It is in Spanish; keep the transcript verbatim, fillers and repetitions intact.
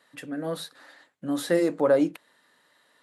Mucho menos, no sé, por ahí